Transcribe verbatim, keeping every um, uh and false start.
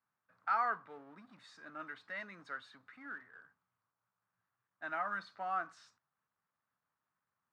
our beliefs and understandings are superior. And our response